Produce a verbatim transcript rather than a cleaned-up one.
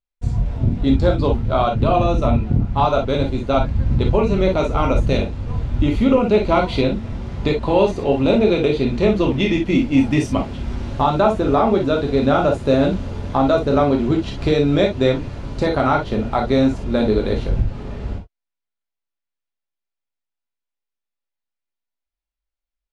in terms of uh, dollars and other benefits that the policymakers understand. If you don't take action, the cost of land degradation in terms of G D P is this much. And that's the language that they can understand, and that's the language which can make them take an action against land degradation.